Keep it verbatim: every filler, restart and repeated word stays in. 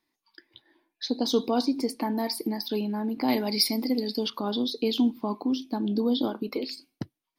Sota supòsits estàndards en astrodinàmica, el baricentre dels dos cossos és un focus d'ambdues òrbites.